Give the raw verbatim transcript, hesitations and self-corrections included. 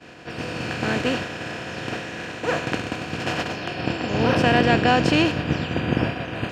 हाँ बहुत सारा जगह अच्छी